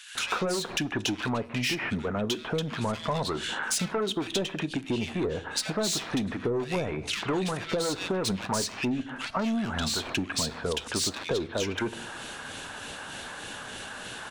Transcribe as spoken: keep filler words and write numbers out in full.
clothes suitable to my condition when I returned to my father's, and so it was better to begin here, as I was soon to go away, that all my fellow servants might see I knew how to suit myself to the state I was with.